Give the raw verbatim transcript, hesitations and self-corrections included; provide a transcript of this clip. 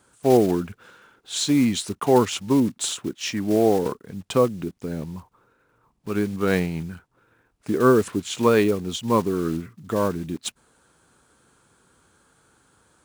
forward, seized the coarse boots which she wore, and tugged at them, but in vain. The earth which lay on his mother guarded its